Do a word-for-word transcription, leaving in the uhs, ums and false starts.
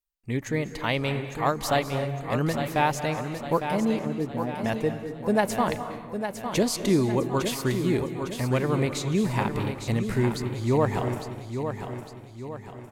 nutrient timing, carb cycling, intermittent fasting, or any other method, then that's fine. Then that's fine. Just do what works for you and whatever makes you happy and improves your health. Your health. Your health.